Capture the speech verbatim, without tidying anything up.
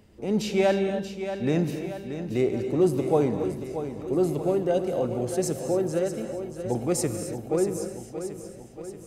انشيال لينث للكلوزد كويل. الكلوزد كويل دلوقتي او البروسيسيف كويلز دلوقتي بروجريسيف كويلز